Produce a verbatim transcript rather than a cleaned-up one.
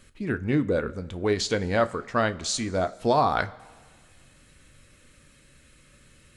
Peter knew better than to waste any effort trying to see that fly.